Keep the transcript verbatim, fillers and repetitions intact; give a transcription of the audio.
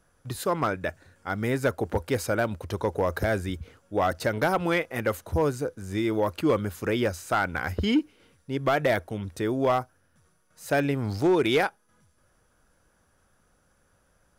Abdulswamad ameweza kupokea salamu kutoka kwa wakazi wa Changamwe and of course zi wakiwa wamefurahia sana. Hii ni baada ya kumteua Salim Mvurya